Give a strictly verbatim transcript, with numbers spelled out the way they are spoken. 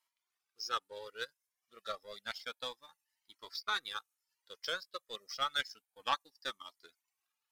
Zabory, druga wojna światowa i powstania to często poruszane wśród Polaków tematy.